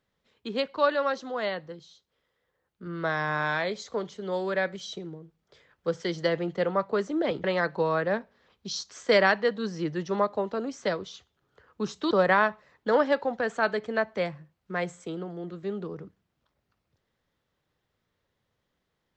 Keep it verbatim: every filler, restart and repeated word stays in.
e recolham as moedas. Mas, continuou Rabi Shimon, vocês devem ter uma coisa em mente. Agora será deduzido de uma conta nos céus. O estudo da Torá não é recompensado aqui na terra, mas sim no mundo vindouro.